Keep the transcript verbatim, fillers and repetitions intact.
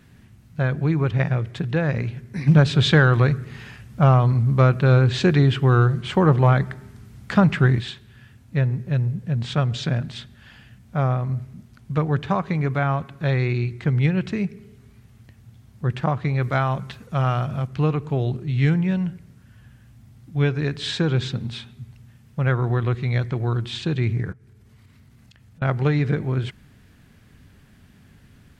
that we would have today necessarily, um, but uh, cities were sort of like countries in in, in some sense. Um, but we're talking about a community. We're talking about uh, a political union with its citizens whenever we're looking at the word city here. And I believe it was